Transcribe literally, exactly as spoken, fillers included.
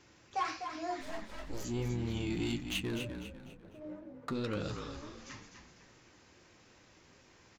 Зимний вечер в горах.